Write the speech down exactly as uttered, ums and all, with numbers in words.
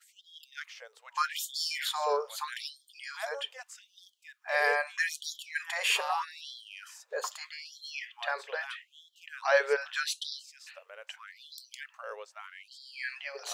actions, which is how something you use it, and there's documentation on S T D template. I will just a minute. Prayer was that.